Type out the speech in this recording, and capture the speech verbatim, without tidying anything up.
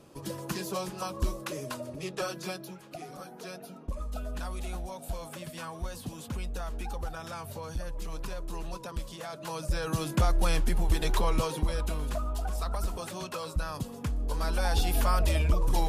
This was not okay. Need a jet to jet to. Now we didn't work for Vivian Westwood. Sprinter, pick up an alarm for Hetero. Tell promoter, make it add more zeros. Back when people with the call us weirdos. Sakwa supposed hold us down, but my lawyer, she found a loophole.